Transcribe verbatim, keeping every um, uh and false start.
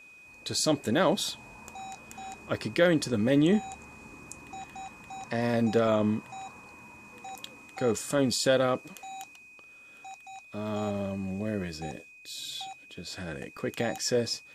to something else, I could go into the menu and um, go phone setup. Um, where is it? Just had it. Quick access.